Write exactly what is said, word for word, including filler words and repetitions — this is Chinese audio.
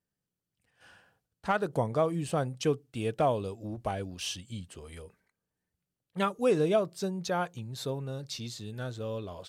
它的广告预算就跌到了五百五十亿左右。那为了要增加营收呢，其实那时候老